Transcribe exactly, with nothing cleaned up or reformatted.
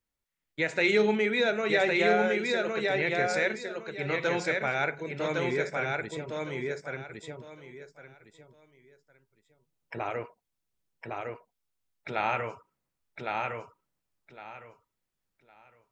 Y hasta ahí llegó mi vida, ¿no? Ya, hasta ahí llegó mi vida, ¿no? Ya, ya que hacer, lo que y no tengo que pagar con toda mi vida, pagar con toda mi vida estar en prisión. Claro, claro, claro, claro, claro, claro.